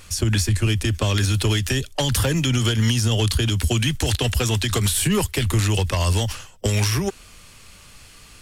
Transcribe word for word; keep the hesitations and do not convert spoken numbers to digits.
Ceux de sécurité par les autorités entraînent de nouvelles mises en retrait de produits pourtant présentés comme sûrs quelques jours auparavant. On joue